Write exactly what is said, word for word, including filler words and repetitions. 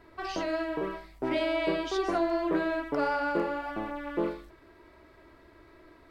Fléchissons le corps.